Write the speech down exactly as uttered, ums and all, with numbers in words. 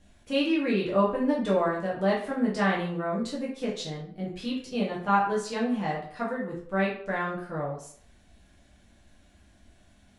Katie Reed opened the door that led from the dining room to the kitchen and peeped in a thoughtless young head covered with bright brown curls.